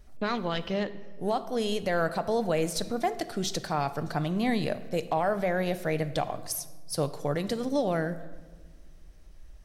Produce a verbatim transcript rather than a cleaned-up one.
Sounds like it. Luckily, there are a couple of ways to prevent the Kushtaka from coming near you. They are very afraid of dogs. So according to the lore,